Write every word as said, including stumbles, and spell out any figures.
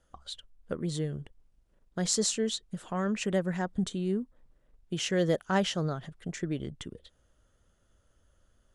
paused, but resumed. My sisters, if harm should ever happen to you, be sure that I shall not have contributed to it.